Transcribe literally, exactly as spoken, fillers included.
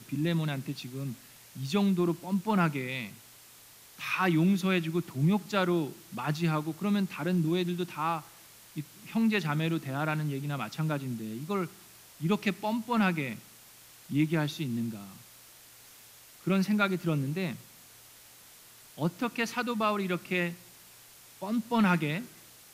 빌레몬한테 지금 이 정도로 뻔뻔하게 다 용서해주고 동역자로 맞이하고, 그러면 다른 노예들도 다 형제 자매로 대하라는 얘기나 마찬가지인데 이걸 이렇게 뻔뻔하게 얘기할 수 있는가, 그런 생각이 들었는데, 어떻게 사도 바울이 이렇게 뻔뻔하게